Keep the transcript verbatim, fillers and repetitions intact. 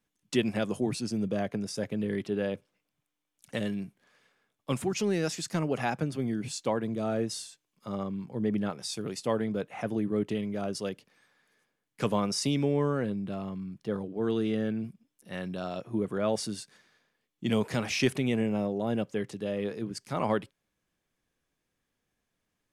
didn't have the horses in the back in the secondary today. And unfortunately, that's just kind of what happens when you're starting guys, um, or maybe not necessarily starting, but heavily rotating guys like Kevon Seymour and um, Daryl Worley in, and uh, whoever else is, you know, kind of shifting in and out of the lineup there today. It was kind of hard to